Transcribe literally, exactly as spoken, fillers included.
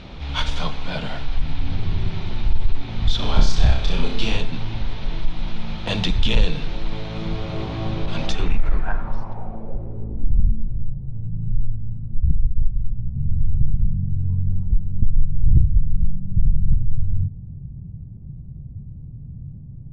I felt better. So I stabbed him again, and again, until he collapsed.